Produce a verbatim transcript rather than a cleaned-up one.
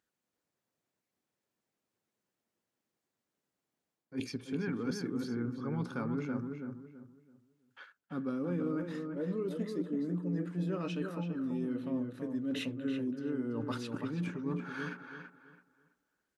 Exceptionnel, ouais, c'est c'est vraiment très harmonieux. Ah bah, ouais, ouais, ouais. Bah, nous, le truc, c'est que vu qu'on est plusieurs, à chaque fois, on est enfin, on fait des matchs en deux et deux, heu, en particulier, tu vois?